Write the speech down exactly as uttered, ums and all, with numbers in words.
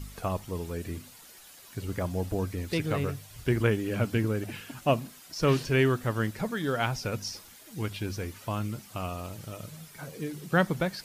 top little lady, because we got more board games big to cover. Lady. Big lady, yeah, big lady. Um, so today we're covering Cover Your Assets, which is a fun, uh, uh, Grandpa Beck's